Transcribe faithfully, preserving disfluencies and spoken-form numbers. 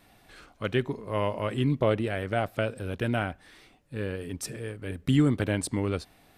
Og, det, og, og InBody er i hvert fald, altså den er øh, en bioimpedansmåler,